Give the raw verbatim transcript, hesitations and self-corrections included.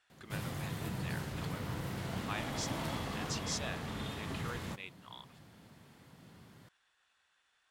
Gumeno had been there, however. Ajax slept, as he said, and had carried the maiden off.